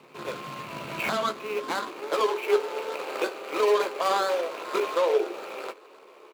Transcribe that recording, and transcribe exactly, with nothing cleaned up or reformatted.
charity and fellowship that glorify the soul.